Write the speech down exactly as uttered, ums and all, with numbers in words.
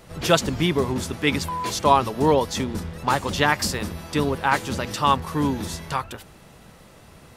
Justin Bieber, who's the biggest star in the world, to Michael Jackson, dealing with actors like Tom Cruise, Doctor